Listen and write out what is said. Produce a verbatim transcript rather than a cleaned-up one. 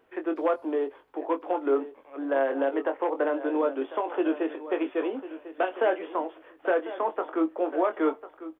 fait de droite, mais pour reprendre le, la, la métaphore d'Alain Benoît de centre et de périphérie, ben ça a du sens. Ça a du sens parce que qu'on voit que